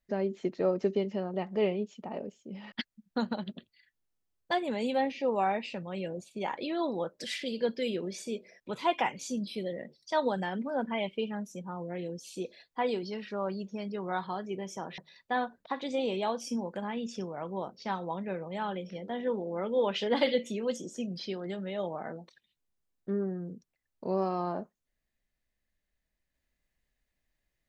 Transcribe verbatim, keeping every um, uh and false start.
到一起之后，就变成了两个人一起打游戏。那你们一般是玩什么游戏啊？因为我是一个对游戏不太感兴趣的人，像我男朋友他也非常喜欢玩游戏，他有些时候一天就玩好几个小时。但他之前也邀请我跟他一起玩过，像王者荣耀那些，但是我玩过，我实在是提不起兴趣，我就没有玩了。嗯，我